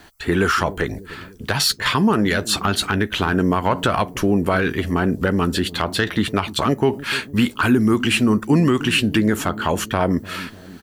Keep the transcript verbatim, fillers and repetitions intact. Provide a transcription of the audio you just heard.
Teleshopping. Das kann man jetzt als eine kleine Marotte abtun, weil ich meine, wenn man sich tatsächlich nachts anguckt, wie alle möglichen und unmöglichen Dinge verkauft haben,